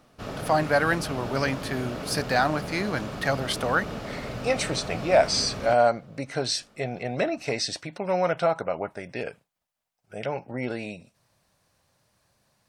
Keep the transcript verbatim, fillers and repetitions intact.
To find veterans who are willing to sit down with you and tell their story? Interesting, yes, um, because in, in many cases, people don't want to talk about what they did. They don't really